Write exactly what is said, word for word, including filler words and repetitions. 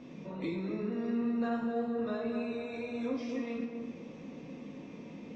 إنه من يشرك